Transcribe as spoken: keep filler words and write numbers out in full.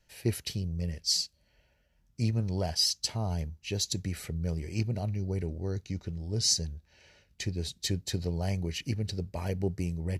fifteen minutes, even less time, just to be familiar. Even on your way to work, you can listen to this, to, to the language, even to the Bible being read